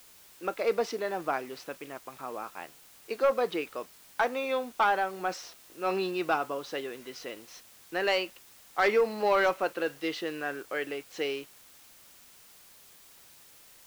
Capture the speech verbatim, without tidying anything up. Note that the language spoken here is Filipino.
magkaiba sila ng values na pinapanghawakan. Ikaw ba, Jacob? Ano yung parang mas nangingibabaw sa'yo in this sense? Na like, are you more of a traditional or let's say,